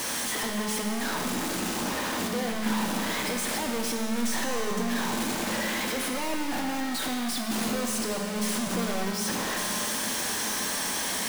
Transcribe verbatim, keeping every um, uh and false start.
everything now. Then is everything misheard. If one among one's wisdom is theirs,